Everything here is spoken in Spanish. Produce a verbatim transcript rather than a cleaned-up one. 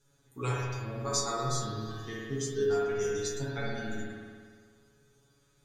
Las películas estaban basadas en objetos de la periodista Carmen Rico.